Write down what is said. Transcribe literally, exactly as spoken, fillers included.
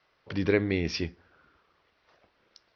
di tre mesi.